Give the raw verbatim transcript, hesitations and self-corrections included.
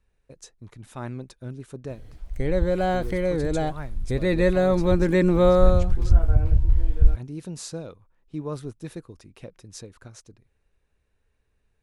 in confinement only for debt. And even so, he was with difficulty kept in safe custody.